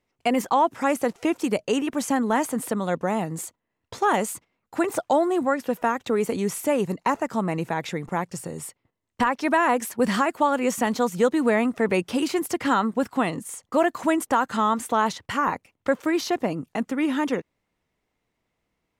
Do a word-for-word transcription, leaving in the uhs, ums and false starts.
And is all priced at fifty to eighty percent less than similar brands. Plus, Quince only works with factories that use safe and ethical manufacturing practices. Pack your bags with high-quality essentials you'll be wearing for vacations to come with Quince. Go to quince.com slash pack for free shipping and three hundred